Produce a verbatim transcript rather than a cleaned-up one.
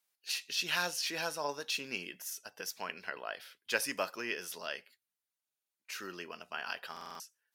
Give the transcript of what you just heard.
she, she has she has all that she needs at this point in her life. Jessie Buckley is like truly one of my icons.